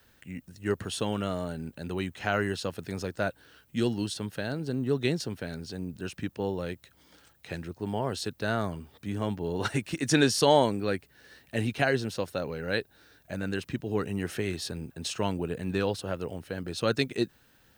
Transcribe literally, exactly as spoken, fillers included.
you, your persona and, and the way you carry yourself and things like that, you'll lose some fans and you'll gain some fans. And there's people like Kendrick Lamar, sit down, be humble. Like, it's in his song, like, and he carries himself that way, right? And then there's people who are in your face and, and strong with it, and they also have their own fan base. So I think it